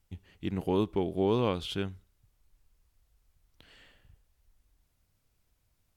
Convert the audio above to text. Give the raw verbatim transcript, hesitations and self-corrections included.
i den røde bog råder os til.